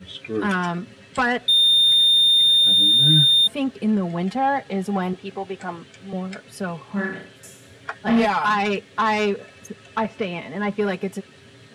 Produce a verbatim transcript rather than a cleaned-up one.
Um, but I think in the winter is when people become more so hermits. Like yeah. I, I, I stay in, and I feel like it's a